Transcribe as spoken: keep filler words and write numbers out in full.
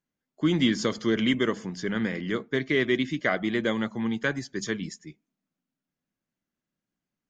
Quindi il software libero funziona meglio perché è verificabile da una comunità di specialisti.